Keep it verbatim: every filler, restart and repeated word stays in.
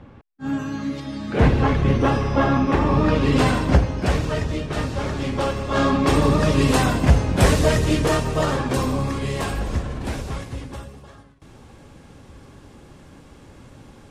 Ganpati Bappa Morya, Ganpati Ganpati Bappa Morya, Ganpati Bappa Morya.